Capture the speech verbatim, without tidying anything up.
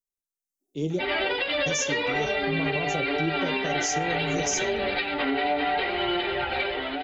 Ele recebeu uma nova pipa para o seu aniversário.